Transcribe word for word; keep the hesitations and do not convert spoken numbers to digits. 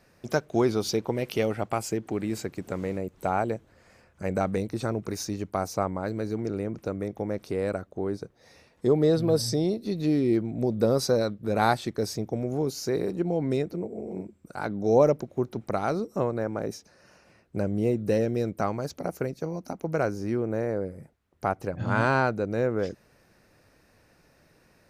Muita coisa, eu sei como é que é, eu já passei por isso aqui também na Itália. Ainda bem que já não preciso de passar mais, mas eu me lembro também como é que era a coisa. Eu mesmo uhum. assim, de, de mudança drástica, assim como você, de momento, não, agora, por curto prazo, não, né? Mas na minha ideia mental, mais pra frente, é voltar pro Brasil, né? Pátria amada, uhum. né, velho?